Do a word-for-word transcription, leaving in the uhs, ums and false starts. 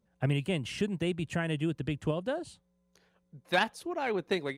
I mean, again, shouldn't they be trying to do what the Big twelve does? That's what I would think. Like,